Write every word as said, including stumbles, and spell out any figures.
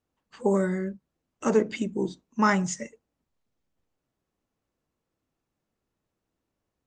for other people's mindset.